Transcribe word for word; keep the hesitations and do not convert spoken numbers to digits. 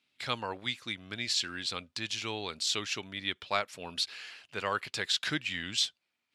become our weekly mini-series on digital and social media platforms that architects could use.